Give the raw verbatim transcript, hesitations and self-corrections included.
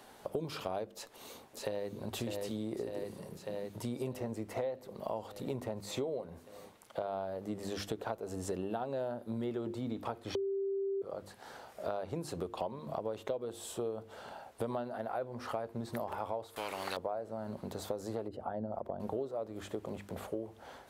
umschreibt, äh, natürlich die, äh, die Intensität und auch die Intention, äh, die dieses Stück hat, also diese lange Melodie, die praktisch hört, äh, hinzubekommen. Aber ich glaube, es, äh, wenn man ein Album schreibt, müssen auch Herausforderungen dabei sein und das war sicherlich eine, aber ein großartiges Stück und ich bin froh,